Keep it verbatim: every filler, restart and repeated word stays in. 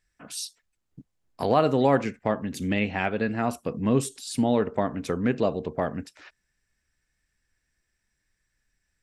A lot of the larger departments may have it in-house, but most smaller departments or mid-level departments